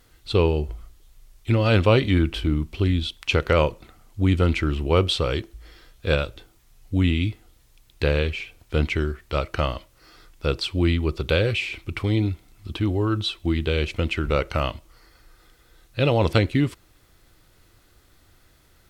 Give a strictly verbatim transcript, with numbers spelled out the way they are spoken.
So, you know, I invite you to please check out WeVenture's website at we dash venture dot com. That's we with a dash between the two words, we dash venture dot com. And I want to thank you for